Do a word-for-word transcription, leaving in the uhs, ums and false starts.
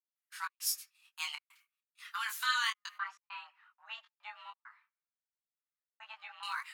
Christ in that. I want to follow that by saying we can do more. We can do more.